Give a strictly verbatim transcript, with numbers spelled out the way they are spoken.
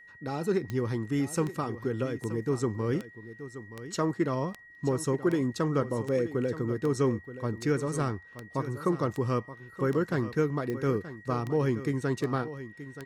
đã xuất hiện nhiều hành vi xâm phạm quyền lợi của người tiêu dùng mới. Trong khi đó, một số quy định trong luật bảo vệ quyền lợi của người tiêu dùng còn chưa rõ ràng hoặc không còn phù hợp với bối cảnh thương mại điện tử và mô hình kinh doanh trên mạng.